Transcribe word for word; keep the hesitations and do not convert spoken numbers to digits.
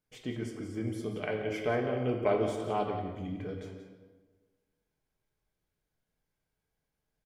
prächtiges Gesims und eine steinerne Balustrade gegliedert.